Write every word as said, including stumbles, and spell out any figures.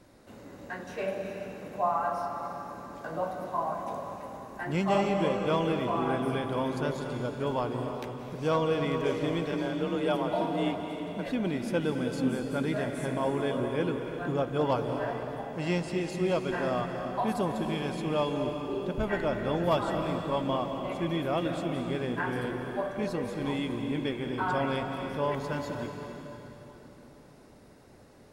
ငြိမ်းချမ်းရေးတွေပြောင်းလဲတွေလိုလဲလိုလဲဒေါအောင်ဆန်းစုကြည်ကပြောပါတယ်။ပြောင်းလဲတွေအတွက်ပြင်းပြင်းထန်ထန်လုပ်လို့ရမှာဖြစ်ပြီးအဖြစ်မနေဆက်လုပ်မယ်ဆိုတဲ့တန်တိတ်တန်ခိုင်မာဖို့လဲလိုလဲလို့သူကပြောပါတယ်။အရင်စီအစိုးရဘက်ကပြည်စုံဆွေးနွေးတဲ့ဆိုတာကိုတစ်ဖက်ဘက်ကလုံးဝရှင်းလင်းသွားမှဆွေးနွေးတာလို့ရှင်းပြခဲ့တဲ့အတွက်ပြည်စုံဆွေးနွေးရေးကိုရင်းပယ်ခဲ့တဲ့အကြောင်းလဲဒေါအောင်ဆန်းစုကြည်